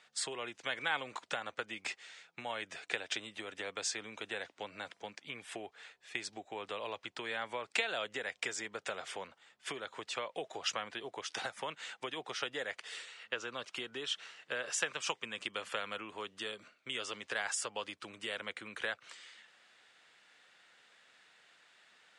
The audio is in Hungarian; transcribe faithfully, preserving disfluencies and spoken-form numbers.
szólal itt meg nálunk, utána pedig majd Kelecsényi Györggyel beszélünk, a gyerek pont net pont info Facebook oldal alapítójával. Kell-e a gyerek kezébe telefon? Főleg, hogyha okos, mármint, hogy okos telefon, vagy okos a gyerek? Ez egy nagy kérdés. Szerintem sok mindenkiben felmerül, hogy mi az, amit rászabadítunk gyermekünkre.